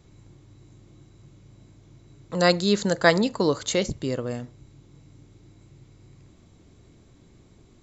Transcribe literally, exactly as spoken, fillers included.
нагиев на каникулах часть первая